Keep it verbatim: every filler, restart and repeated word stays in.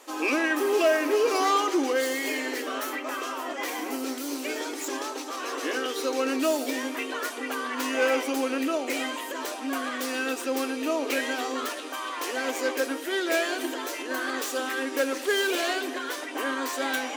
Yes, I wanna know. Yes, I wanna know. Yes, I wanna know right now. Yes, I got a feeling. Yes, I got a feeling. Yes, I.